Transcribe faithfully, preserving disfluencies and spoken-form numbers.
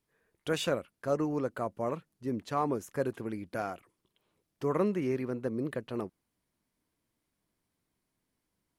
Treasurer கருவூல காப்பாளர் gym Sam's கருத்து வெளியிட்டார். தொடர்ந்து ஏறி வந்த மின் கட்டணம்